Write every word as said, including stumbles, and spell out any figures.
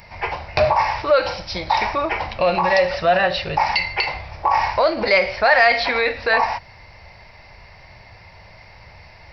Локти Чичику. Он, блядь, сворачивается. Он, блядь, сворачивается.